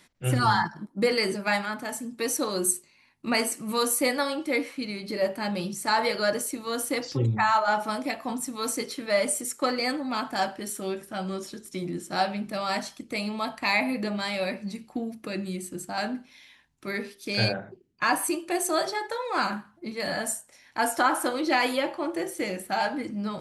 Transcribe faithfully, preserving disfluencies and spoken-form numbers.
sei Uhum. lá, beleza, vai matar cinco pessoas. Mas você não interferiu diretamente, sabe? Agora, se você puxar Sim. a alavanca, é como se você estivesse escolhendo matar a pessoa que tá no outro trilho, sabe? Então, acho que tem uma carga maior de culpa nisso, sabe? Porque É. as cinco pessoas já estão lá. Já, a situação já ia acontecer, sabe? Não,